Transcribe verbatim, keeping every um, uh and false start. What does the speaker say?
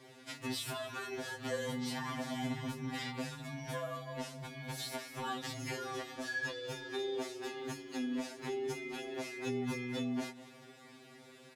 It's from another time. It's the particle.